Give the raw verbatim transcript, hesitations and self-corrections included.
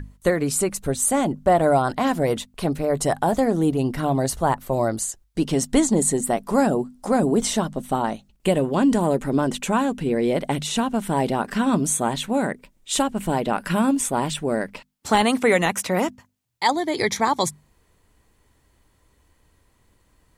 thirty-six percent better on average compared to other leading commerce platforms. Because businesses that grow, grow with Shopify. Get a one dollar per month trial period at shopify.com slash work. Shopify.com slash work. Planning for your next trip? Elevate your travel